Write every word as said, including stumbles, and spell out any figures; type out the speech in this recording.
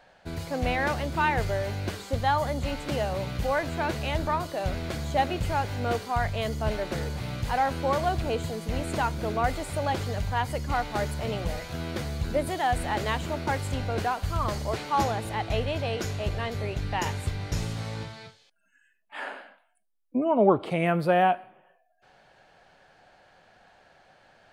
Camaro and Firebird, Chevelle and G T O, Ford Truck and Bronco, Chevy Truck, Mopar, and Thunderbird. At our four locations, we stock the largest selection of classic car parts anywhere. Visit us at national parts depot dot com or call us at eight eight eight, eight nine three, FAST. You want to know where Cam's at?